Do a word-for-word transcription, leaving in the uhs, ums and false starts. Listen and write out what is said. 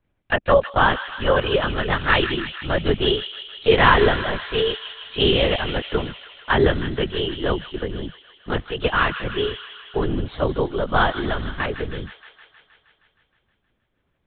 ꯑꯇꯣꯞꯄ ꯊꯤꯑꯣꯔꯤ ꯑꯃꯅ ꯍꯥꯏꯔꯤ ꯃꯗꯨꯗꯤ ꯆꯦꯔꯥꯂꯝ ꯑꯁꯤ ꯆꯦꯔ ꯑꯃꯁꯨꯡ ꯑꯂꯝꯗꯒꯤ ꯂꯧꯈꯤꯕꯅꯤ꯫ ꯃꯁꯤꯒꯤ ꯑꯔꯊꯗꯤ ꯎꯟ ꯁꯧꯗꯣꯛꯂꯕ ꯂꯝ ꯍꯥꯏꯕꯅꯤ꯫